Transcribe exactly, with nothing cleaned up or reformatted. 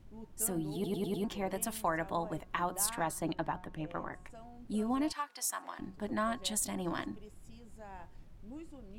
So you, you, you care that's affordable without stressing about the paperwork. You want to talk to someone, but not just anyone.